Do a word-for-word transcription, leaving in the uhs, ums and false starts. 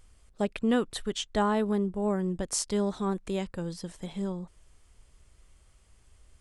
like notes which die when born but still haunt the echoes of the hill.